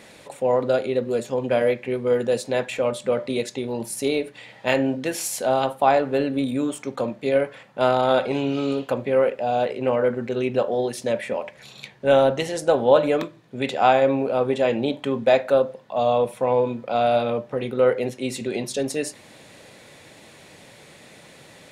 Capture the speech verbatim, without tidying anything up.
for the A W S home directory where the snapshots dot t x t will save, and this uh, file will be used to compare uh, in compare uh, in order to delete the old snapshot. Uh, this is the volume which I am uh, which I need to back up uh, from uh, particular E C two instances.